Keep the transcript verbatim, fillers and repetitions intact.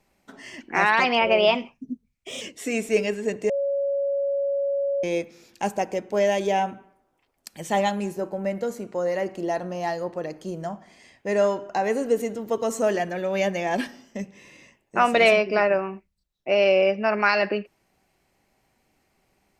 Ay, hasta mira qué que, bien. sí, sí, en ese sentido, hasta que pueda ya salgan mis documentos y poder alquilarme algo por aquí, ¿no? Pero a veces me siento un poco sola, no lo voy a negar. Es, es un Hombre, poco... claro, eh, es normal al principio